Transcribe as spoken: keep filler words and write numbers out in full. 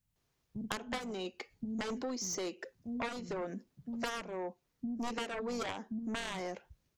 Arbennig, mae'n bwysig, oeddwn, farw, nifer o wyau, maer.